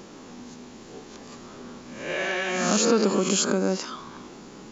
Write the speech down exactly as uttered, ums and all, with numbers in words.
а что ты хочешь сказать